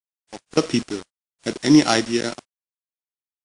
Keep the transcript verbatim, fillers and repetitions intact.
of other people had any idea